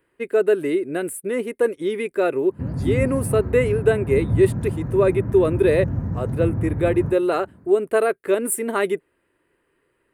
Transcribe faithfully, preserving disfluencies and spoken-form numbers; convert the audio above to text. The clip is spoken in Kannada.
ಅಮೆರಿಕದಲ್ಲಿ ನನ್ ಸ್ನೇಹಿತನ್ ಇ.ವಿ. ಕಾರು ಏನೂ ಸದ್ದೇ ಇಲ್ದಂಗೆ ಎಷ್ಟ್ ಹಿತ್ವಾಗಿತ್ತು ಅಂದ್ರೆ ಅದ್ರಲ್ಲ್ ತಿರ್ಗಾಡಿದ್ದೆಲ್ಲ ಒಂಥರ ಕನ್ಸಿನ್ ಹಾಗಿತ್ತು.